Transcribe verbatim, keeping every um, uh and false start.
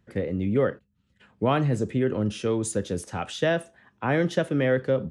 in New York. Ron has appeared on shows such as Top Chef, Iron Chef America,